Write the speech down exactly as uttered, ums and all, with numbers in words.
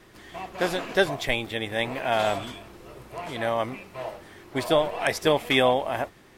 Doesn't doesn't change anything. Um, you know, I'm. We still. I still feel. Uh,